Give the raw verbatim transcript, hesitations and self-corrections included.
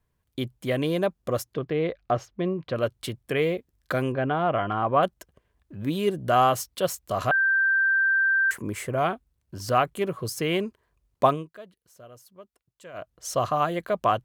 इत्यनेन प्रस्तुते अस्मिन् चलच्चित्रे कङ्गना रणावत्, वीर् दास् च स्तः, आयुष् मिश्रा, ज़ाकिर् हुसेन्, पङ्कज् सरस्वत् च सहायकपात्रेषु